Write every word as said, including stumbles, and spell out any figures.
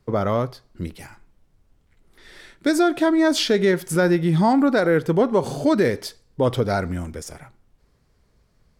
برات میگم. بذار کمی از شگفت زدگی هام رو در ارتباط با خودت با تو در میان بذارم.